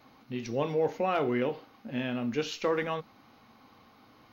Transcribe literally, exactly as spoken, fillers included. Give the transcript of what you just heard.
Needs one more flywheel, and I'm just starting on